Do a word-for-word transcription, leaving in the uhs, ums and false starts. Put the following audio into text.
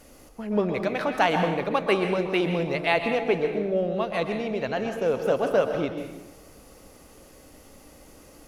มึงเนี่ยก็ไม่เข้าใจมึงเนี่ยก็มาตีมึงตีมึงเนี่ยแอร์ที่นี่เป็นอย่างกูงงมากแอร์ที่นี่มีแต่หน้าที่เสิร์ฟเสิร์ฟก็เสิร์ฟผิด